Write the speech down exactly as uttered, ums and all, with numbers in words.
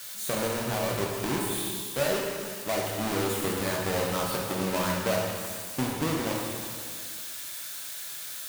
Some of them, however, proofs, right? Like eels, for example, are not something we mind, but these big ones,